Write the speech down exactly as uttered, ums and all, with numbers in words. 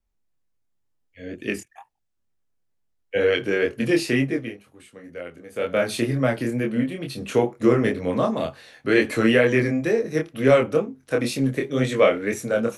Evet, es evet, evet. Bir de şey de benim çok hoşuma giderdi. Mesela ben şehir merkezinde büyüdüğüm için çok görmedim onu ama böyle köy yerlerinde hep duyardım. Tabii şimdi teknoloji var. Resimlerden